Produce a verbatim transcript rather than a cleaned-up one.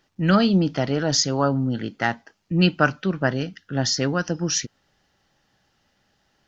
No imitaré la seua humilitat, ni pertorbaré la seua devoció.